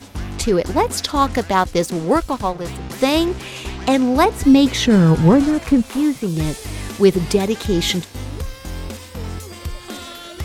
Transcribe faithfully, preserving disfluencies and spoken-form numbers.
to it. Let's talk about this workaholism thing, and let's make sure we're not confusing it with dedication